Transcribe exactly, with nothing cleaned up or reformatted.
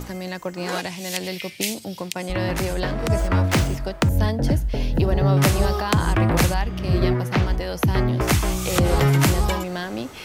También la coordinadora general del COPIN, un compañero de Río Blanco que se llama Francisco Sánchez. Y bueno, hemos venido acá a recordar que ya han pasado más de dos años eh, del asesinato de mi mami